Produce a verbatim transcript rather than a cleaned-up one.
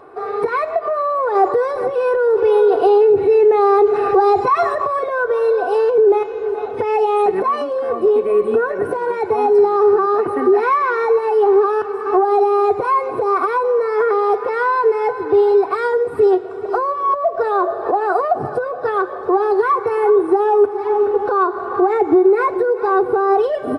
تنمو وتظهر بالاهتمام وتذبل بالإهمال فيا سيدي كن سند لها لا عليها ولا تنسى أنها كانت بالأمس أمك وأختك وغدا زوجك وابنتك فريق